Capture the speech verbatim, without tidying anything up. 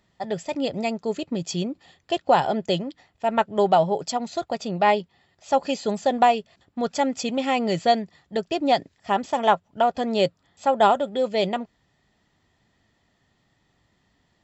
đã được xét nghiệm nhanh cô vít mười chín, kết quả âm tính và mặc đồ bảo hộ trong suốt quá trình bay. Sau khi xuống sân bay, một trăm chín mươi hai người dân được tiếp nhận, khám sàng lọc, đo thân nhiệt, sau đó được đưa về năm